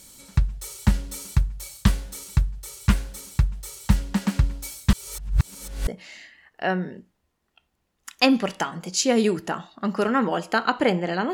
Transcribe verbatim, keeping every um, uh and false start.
Um, è importante, ci aiuta ancora una volta a prendere la